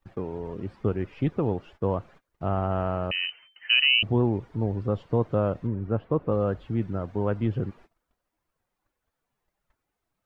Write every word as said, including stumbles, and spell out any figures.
эту историю считывал, что а, был, ну, за что-то, за что-то, очевидно, был обижен